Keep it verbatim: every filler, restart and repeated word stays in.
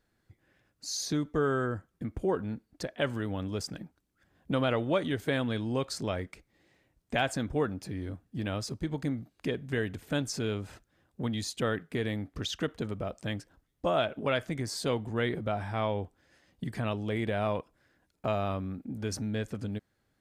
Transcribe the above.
Super important to everyone listening. No matter what your family looks like, that's important to you, you know? So people can get very defensive when you start getting prescriptive about things. But what I think is so great about how you kind of laid out um, this myth of the